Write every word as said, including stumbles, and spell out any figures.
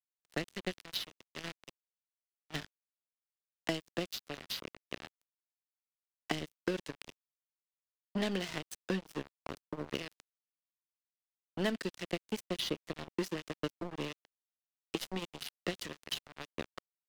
Becsületességet jelenti? Nem. Ez becstelenséget jelent. Ez ördögi. Nem lehetsz önző az Úrért. Nem köthetek tisztességtelen üzletet az Úrért, és mégis becsületes maradjak.